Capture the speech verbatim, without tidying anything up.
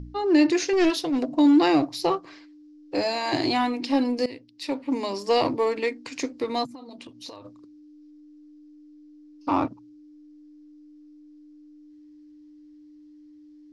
Sen ne düşünüyorsun bu konuda yoksa e, yani kendi çapımızda böyle küçük bir masa mı tutsak? Ha,